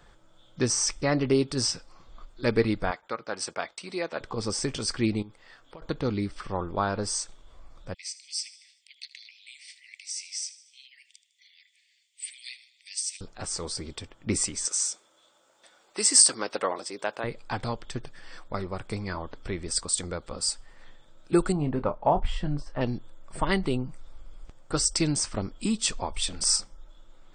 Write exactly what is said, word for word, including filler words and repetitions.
This candidate is Leberibacter, that is a bacteria that causes citrus greening, potato leaf roll virus, that is causing potato leaf roll disease, or, or fly vessel associated diseases. This is the methodology that I adopted while working out previous question papers, looking into the options and finding questions from each options.